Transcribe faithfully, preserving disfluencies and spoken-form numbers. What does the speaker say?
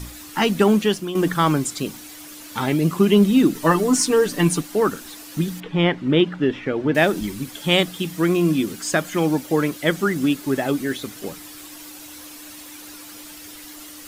I don't just mean the Commons team. I'm including you, our listeners and supporters. We can't make this show without you. We can't keep bringing you exceptional reporting every week without your support.